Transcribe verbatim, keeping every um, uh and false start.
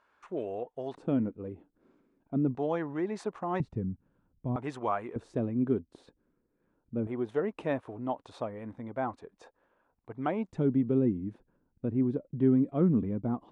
swore alternately, and the boy really surprised him by his way of selling goods, though he was very careful not to say anything about it, but made Toby believe that he was doing only about